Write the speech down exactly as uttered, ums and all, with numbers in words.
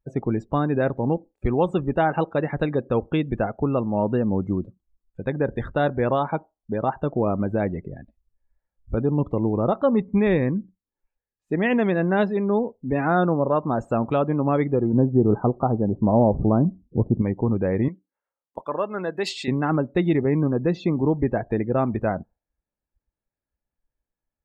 الكلاسيكو الاسباني داير تنط في الوصف بتاع الحلقه دي حتلقى التوقيت بتاع كل المواضيع موجوده، فتقدر تختار براحتك براحتك ومزاجك يعني. فدي النقطه الاولى. رقم اثنين، سمعنا من الناس انه بيعانوا مرات مع الساوند كلاود انه ما بيقدروا ينزلوا الحلقه عشان يسمعوها اوف لاين وقت ما يكونوا دايرين، فقررنا ندش نعمل تجربه انه ندش جروب بتاع التليجرام بتاعنا.